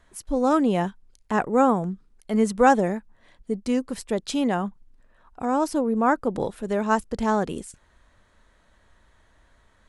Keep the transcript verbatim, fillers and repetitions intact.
Spologna at Rome and his brother, the Duke of Strachino, are also remarkable for their hospitalities.